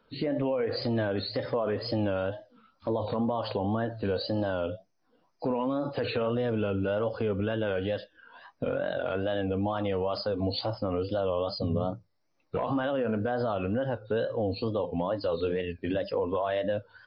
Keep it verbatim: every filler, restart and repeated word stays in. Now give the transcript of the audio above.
Sian dwar sinner, istighfar etsinler. Allah'tan bağışlanma dilesinler. Kur'an'ı tekrarlayabilirler, okuyabilirler eğer ellerinde maniye varsa mushafla özler arasında. Baxmayaraq yəni bəzi alimlər hətta onsuz da oxumağa icazə verirlər ki, orada ayədə